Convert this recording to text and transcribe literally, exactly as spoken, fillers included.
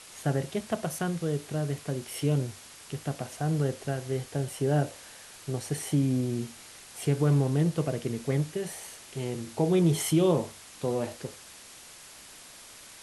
saber qué está pasando detrás de esta adicción, qué está pasando detrás de esta ansiedad. No sé si, si es buen momento para que me cuentes em, cómo inició todo esto.